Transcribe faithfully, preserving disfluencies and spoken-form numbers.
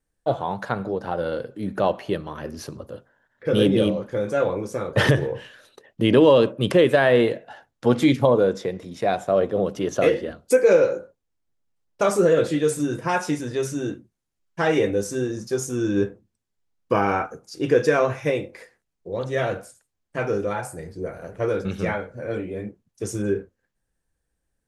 我好像看过他的预告片吗？还是什么的？可能有，你你 可能在网络上有看过。你如果你可以在不剧透的前提下，稍微跟我介绍一哎，下。这个倒是很有趣，就是他其实就是他演的是就是把一个叫 Hank，我忘记他的他的 last name 是啥，他的嗯哼，家他的语言就是